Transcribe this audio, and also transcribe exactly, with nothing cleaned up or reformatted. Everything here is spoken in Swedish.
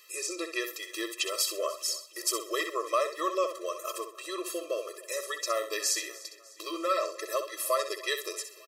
isn't a gift you give just once. It's a way to remind your loved one of a beautiful moment every time they see it. Blue Nile can help you find the gift that's